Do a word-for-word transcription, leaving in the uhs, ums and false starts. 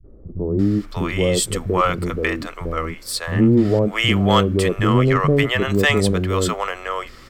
Please to work a bit on Uber Eats, and we want to know your opinion on things, but we also want to know